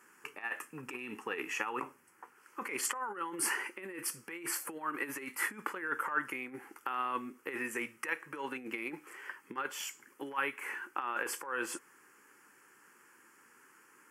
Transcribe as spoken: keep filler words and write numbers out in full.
at gameplay, shall we? Okay, Star Realms in its base form is a two-player card game. Um, it is a deck-building game, much like uh, as far as